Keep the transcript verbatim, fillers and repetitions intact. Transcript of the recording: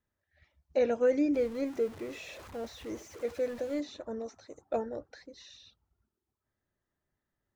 Elle relie les villes de Buch en Suisse et Feldkirch en Autriche.